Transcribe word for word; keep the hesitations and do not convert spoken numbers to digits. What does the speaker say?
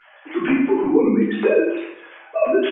For people who will make sense of the